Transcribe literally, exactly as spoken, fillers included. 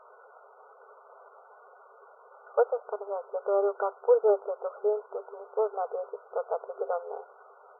Хочешь понять, я говорю, как пользоваться эту хрень, тут несложно ответить что-то определенное.